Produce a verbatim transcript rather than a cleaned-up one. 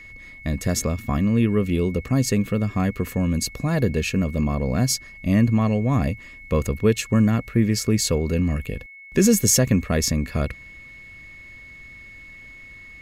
And Tesla finally revealed the pricing for the high-performance Plaid edition of the Model S and Model Y, both of which were not previously sold in market. This is the second pricing cut.